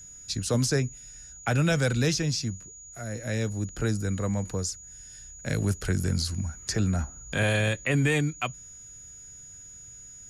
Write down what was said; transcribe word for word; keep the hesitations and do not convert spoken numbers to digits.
So I'm saying I don't have a relationship I, I have with President Ramaphosa, uh, with President Zuma till now. Uh, and then... Uh